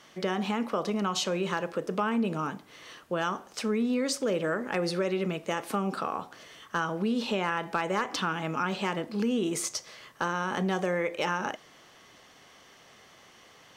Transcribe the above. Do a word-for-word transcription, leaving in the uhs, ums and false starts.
Done hand quilting, and I'll show you how to put the binding on. Well, three years later, I was ready to make that phone call. Uh, we had, by that time, I had at least uh, another uh,